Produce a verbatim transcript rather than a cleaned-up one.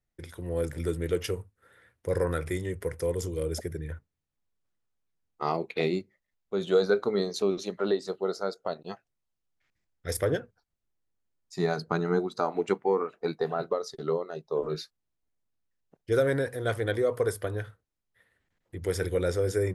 el- como desde el dos mil ocho, por Ronaldinho y por todos los jugadores que tenía. Ah, ok. Pues yo desde el comienzo siempre le hice fuerza a España. ¿A España? Sí, a España me gustaba mucho por el tema del Barcelona y todo eso. Yo también en la final iba por España y pues el golazo ese de